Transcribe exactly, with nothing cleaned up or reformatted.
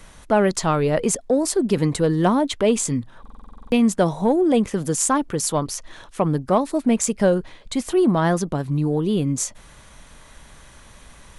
Barataria is also given to a large basin which extends the whole length of the cypress swamps from the Gulf of Mexico to three miles above New Orleans.